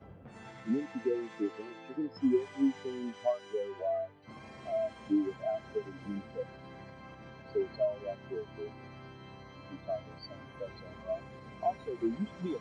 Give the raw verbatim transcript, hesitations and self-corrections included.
And then if you go into events, you're going to see everything hardware-wise uh, to do with output and input. So it's all right there for you. You can toggle some stuff on right. Also, there used to be a